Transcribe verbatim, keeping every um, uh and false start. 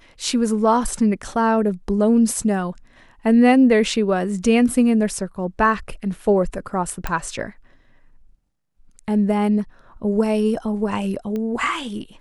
She was lost in a cloud of blown snow, and then there she was, dancing in their circle back and forth across the pasture. And then, away, away, away,